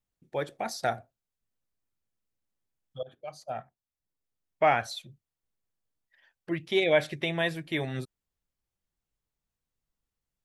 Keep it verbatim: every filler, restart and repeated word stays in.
Pode passar. Pode passar. Fácil. Porque eu acho que tem mais o quê? Uns